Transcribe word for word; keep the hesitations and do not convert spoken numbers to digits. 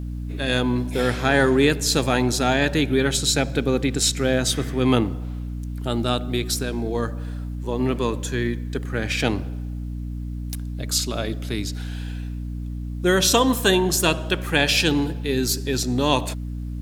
Um, there are higher rates of anxiety, greater susceptibility to stress with women, and that makes them more vulnerable to depression. Next slide, please. There are some things that depression is, is not.